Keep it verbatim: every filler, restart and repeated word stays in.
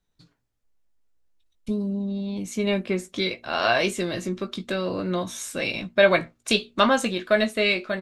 Sí, sino que es que, ay, se me hace un poquito, no sé. Pero bueno, sí, vamos a seguir con este, con